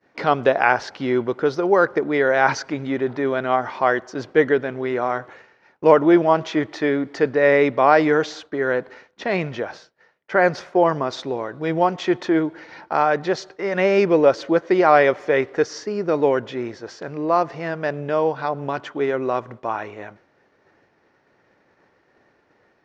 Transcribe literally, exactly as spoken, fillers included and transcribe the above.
come to ask you, because the work that we are asking you to do in our hearts is bigger than we are. Lord, we want you to today, by your Spirit, change us. Transform us, Lord. We want you to uh, just enable us with the eye of faith to see the Lord Jesus and love Him and know how much we are loved by Him.